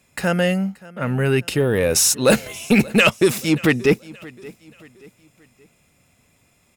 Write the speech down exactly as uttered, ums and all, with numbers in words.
coming? I'm really curious. Let me know if you predict